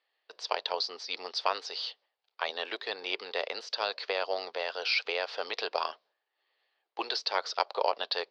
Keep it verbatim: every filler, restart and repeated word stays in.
zweitausendsiebenundzwanzig. Eine Lücke neben der Enztalquerung wäre schwer vermittelbar. Bundestagsabgeordnete